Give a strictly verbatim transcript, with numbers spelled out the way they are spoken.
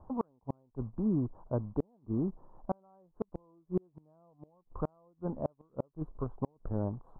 ever inclined to be a dandy, and I suppose he is now more proud than ever of his personal appearance.